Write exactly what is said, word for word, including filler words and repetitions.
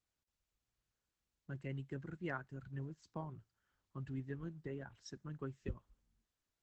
Mae gen i gyfrifiadur newydd sbon, ond dwi ddim yn deall sut mae'n gweithio.